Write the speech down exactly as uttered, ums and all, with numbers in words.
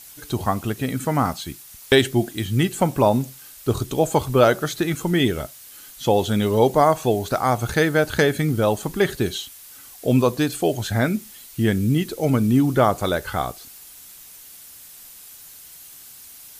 toegankelijke informatie. Facebook is niet van plan de getroffen gebruikers te informeren, zoals in Europa volgens de A V G-wetgeving wel verplicht is, omdat dit volgens hen hier niet om een nieuw datalek gaat.